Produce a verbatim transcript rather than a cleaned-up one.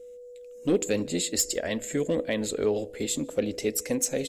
Notwendig ist die Einführung eines europäischen Qualitätskennzeichens